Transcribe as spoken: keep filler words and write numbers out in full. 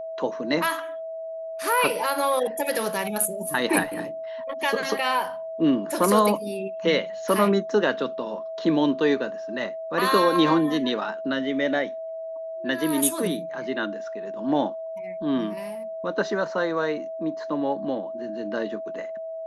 豆腐ね。あ、はい、あの、食べたことあります。はいはいはい。なかなかうん、そ特徴の、的。ええ、そのはい。みっつがちょっと鬼門というかですね、割と日本人あには馴染めない、馴染みあ、にそうくいですね。味なんですけれども、へうん、え。私は幸いみっつとももう全然大丈夫で、